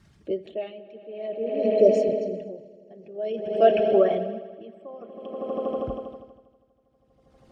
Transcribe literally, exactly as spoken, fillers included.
Bydd rhaid i fi yrru neges iddyn nhw yn dweud fod Gwen i ffwrdd.